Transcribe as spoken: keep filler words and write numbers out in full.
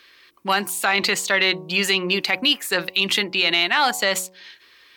Once scientists started using new techniques of ancient D N A analysis,